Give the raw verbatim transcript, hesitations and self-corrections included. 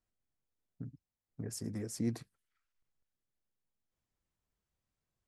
يا سيدي يا سيدي.